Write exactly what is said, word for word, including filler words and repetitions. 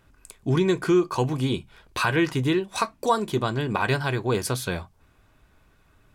우리는 그 거북이 발을 디딜 확고한 기반을 마련하려고 애썼어요.